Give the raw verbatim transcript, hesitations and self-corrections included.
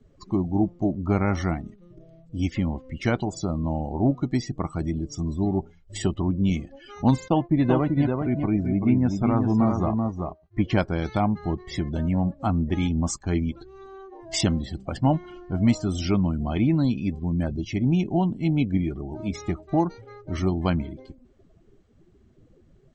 группу «Горожане». Ефимов печатался, но рукописи проходили цензуру все труднее. Он стал передавать некоторые произведения сразу на Запад, печатая там под псевдонимом Андрей Московит. В семьдесят восьмом вместе с женой Мариной и двумя дочерьми он эмигрировал и с тех пор жил в Америке.